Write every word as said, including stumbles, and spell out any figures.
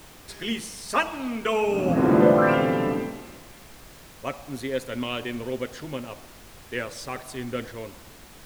Glissando! Warten Sie erst einmal den Robert Schumann ab. Der sagt's Ihnen dann schon.